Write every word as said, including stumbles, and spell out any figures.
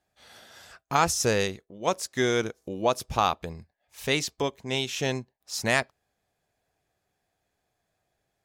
I say, what's good, what's poppin'? Facebook Nation, Snap.